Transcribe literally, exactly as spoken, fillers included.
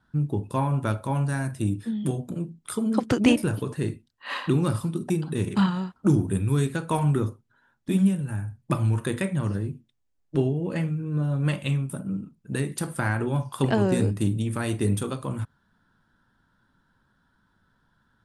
của con và con ra thì Ừ. bố cũng Không không tự tin. biết là có thể, đúng là không tự tin để Ờ. đủ để nuôi các con được. Ừ. Tuy nhiên là bằng một cái cách nào đấy, bố em ờ, mẹ em vẫn đấy chắp vá đúng không, không có Ờ. tiền thì đi vay tiền cho các con